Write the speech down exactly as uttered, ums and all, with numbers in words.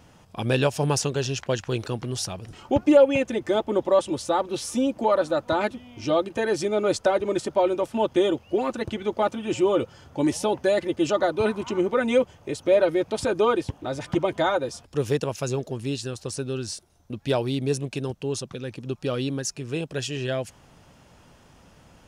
A melhor formação que a gente pode pôr em campo no sábado. O Piauí entra em campo no próximo sábado, cinco horas da tarde, joga em Teresina no Estádio Municipal Lindolfo Monteiro, contra a equipe do quatro de julho. Comissão técnica e jogadores do time rubro-negro espera ver torcedores nas arquibancadas. Aproveita para fazer um convite, né, aos torcedores do Piauí, mesmo que não torçam pela equipe do Piauí, mas que venham prestigiar o